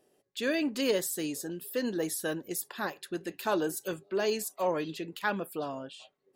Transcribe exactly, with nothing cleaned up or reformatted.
During deer season, Finlayson is packed with the colours of blaze orange and camouflage.